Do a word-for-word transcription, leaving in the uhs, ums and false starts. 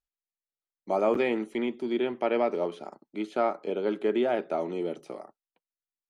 Badaude infinitu diren pare bat gauza: giza, ergelkeria eta unibertsoa.